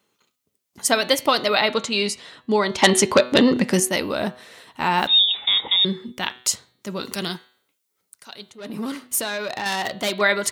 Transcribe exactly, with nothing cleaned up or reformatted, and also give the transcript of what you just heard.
So at this point, they were able to use more intense equipment because they were uh, that they weren't going to cut into anyone. So uh, they were able to